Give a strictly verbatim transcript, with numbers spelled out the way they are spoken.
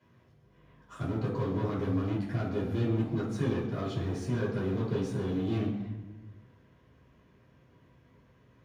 חנות הקולנוע הגרמנית קה דה וי מתנצלת על שהסיעה את העיינות הישראליים